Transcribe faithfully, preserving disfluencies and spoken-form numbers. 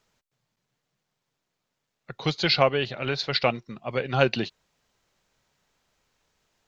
Akustisch habe ich alles verstanden, aber inhaltlich